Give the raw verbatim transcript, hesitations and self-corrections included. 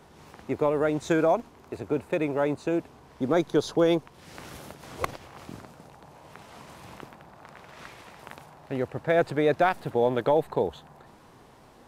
You've got a rain suit on. It's a good fitting rain suit. You make your swing and you're prepared to be adaptable on the golf course.